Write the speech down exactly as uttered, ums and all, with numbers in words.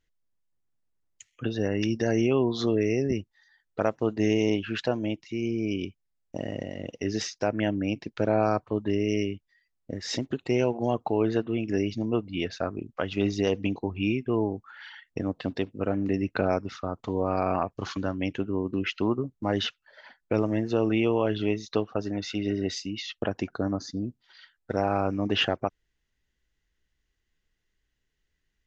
Pois é, e daí eu uso ele para poder justamente eh, exercitar minha mente para poder eh, sempre ter alguma coisa do inglês no meu dia, sabe? Às vezes é bem corrido, eu não tenho tempo para me dedicar de fato a aprofundamento do, do estudo, mas pelo menos ali eu às vezes estou fazendo esses exercícios, praticando assim, para não deixar.